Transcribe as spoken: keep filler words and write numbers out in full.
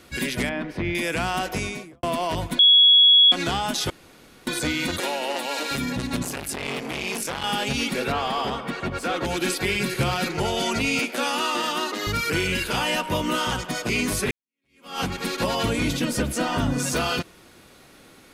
Prižgem si radio, našo muziko, srce mi zaigra, zagodi spet harmonika. Prihaja pomlad in srediva, poiščem srca za